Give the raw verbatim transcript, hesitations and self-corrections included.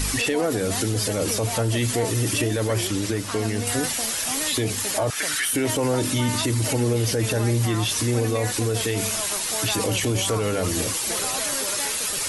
bir şey var ya, mesela satranca ilk şeyle başlıyorsunuz, zevkle oynuyorsunuz. İşte artık bir süre sonra iyi şey bu konuda mesela kendimi geliştireyim adı altında şey işte açılışlar öğrenme.